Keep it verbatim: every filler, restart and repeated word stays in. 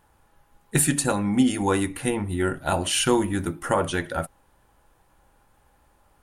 If you tell me why you came here, I'll show you the project I've